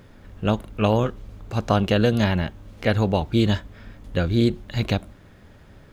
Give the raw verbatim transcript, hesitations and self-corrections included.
แล้วแล้วพอตอนแกเลิกงานอ่ะแกโทรบอกพี่นะเดี๋ยวพี่ให้แก